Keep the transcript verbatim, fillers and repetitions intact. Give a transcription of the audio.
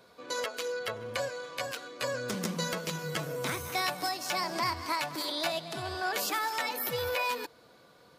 টাকা পয়সা না থাকিলে কোনো